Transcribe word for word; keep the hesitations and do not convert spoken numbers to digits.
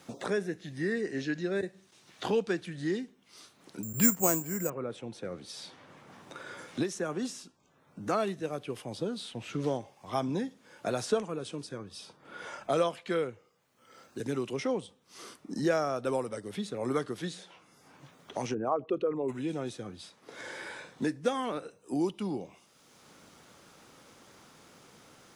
très étudié, et je dirais trop étudié, du point de vue de la relation de service. Les services, dans la littérature française, sont souvent ramenés à la seule relation de service. Alors que, il y a bien d'autres choses. Il y a d'abord le back-office. Alors le back-office, en général, totalement oublié dans les services. Mais dans ou autour